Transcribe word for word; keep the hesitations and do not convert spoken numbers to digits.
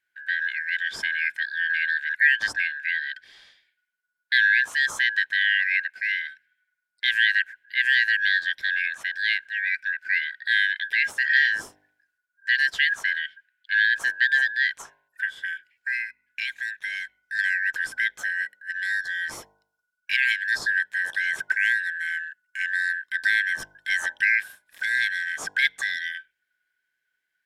The British city found the greatest invented. And Russo said that they were the prey. Every other, every other magic coming said life directly prey. And Drix says, they're the trendsetter. And it's a bit of a night. For sure. Ethan did, with respect to the managers, your definition of those days crown and then, and then, and then is, is a birth, fine, and a spectator.